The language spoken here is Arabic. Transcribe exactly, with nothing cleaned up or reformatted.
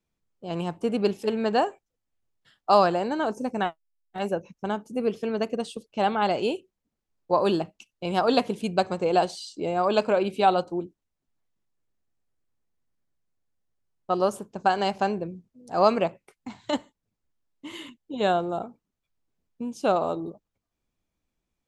يعني هبتدي بالفيلم ده. اه، لان انا قلت لك انا عايزه اضحك، فانا هبتدي بالفيلم ده كده اشوف الكلام على ايه، واقول لك. يعني هقول لك الفيدباك، ما تقلقش، يعني هقول لك رايي فيه على طول. خلاص اتفقنا يا فندم. اوامرك. يلا. ان شاء الله.